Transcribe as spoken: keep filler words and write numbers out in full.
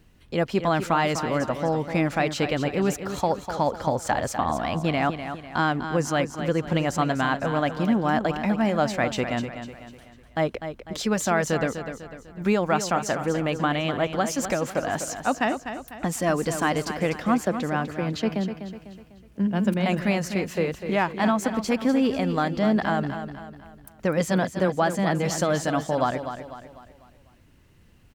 You know, people, you know, on people Fridays, Fridays we ordered the whole cream and fried chicken. Like, it was cult, cult, cult status following, you know, um, was like really putting us on the map. And we're like, you know what? Like, everybody loves fried chicken. Like, Q S Rs are the real restaurants that really make money. Like, let's just go for this. Okay. And so we decided to create a concept around Korean chicken. Mm-hmm. That's amazing. And Korean street food. Yeah. And also, particularly in London, um, there isn't, a, there wasn't, and there still isn't a whole lot of